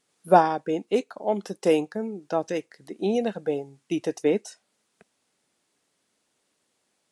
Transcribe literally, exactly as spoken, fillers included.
Wa bin ik om te tinken dat ik de ienige bin dy't it wit?